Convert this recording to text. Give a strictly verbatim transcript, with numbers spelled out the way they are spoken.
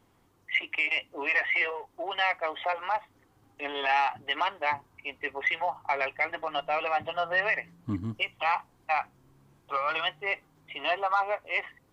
sí que hubiera sido una causal más en la demanda que interpusimos al alcalde por notable abandono de deberes. Uh-huh. Esta, esta probablemente, si no es la más, es